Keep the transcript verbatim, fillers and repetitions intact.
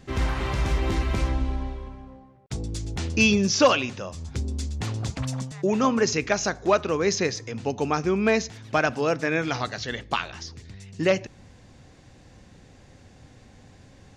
Insólito. Un hombre se casa cuatro veces en poco más de un mes para poder tener las vacaciones pagas. La